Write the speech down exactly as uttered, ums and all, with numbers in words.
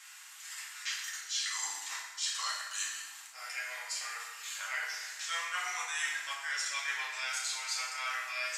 She old. She probably could beat me. I can't almost hurt her. Alright, so number one that you fuckers tell me about life is always have to life.